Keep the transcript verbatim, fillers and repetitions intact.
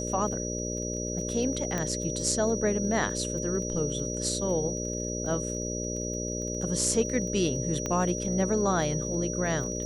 Father, I came to ask you to celebrate a Mass for the repose of the soul of, of a sacred being whose body can never lie in holy ground.